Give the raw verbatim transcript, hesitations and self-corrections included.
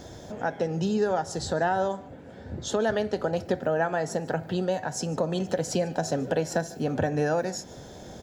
atendido, asesorado solamente con este programa de Centros PYME a cinco mil trescientas empresas y emprendedores